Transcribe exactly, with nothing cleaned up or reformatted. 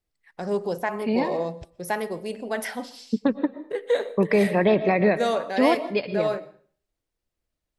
À, thôi của Sun hay Thế á? của của Sun hay của Vin không quan trọng. Ok, nó đẹp là được. Rồi, nó Chốt đẹp địa điểm. rồi.